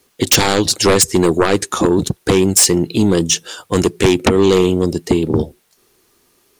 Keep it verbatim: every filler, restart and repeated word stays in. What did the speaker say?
A child dressed in a white coat paints an image on the paper laying on the table.